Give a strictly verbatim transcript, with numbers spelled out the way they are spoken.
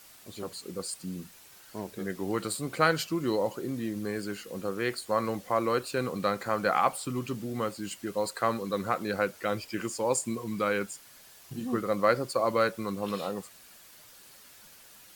Also ich habe es über Steam Ah, okay. mir geholt. Das ist ein kleines Studio, auch indie-mäßig unterwegs, waren nur ein paar Leutchen und dann kam der absolute Boom, als dieses Spiel rauskam und dann hatten die halt gar nicht die Ressourcen, um da jetzt wie cool dran weiterzuarbeiten und haben dann angefangen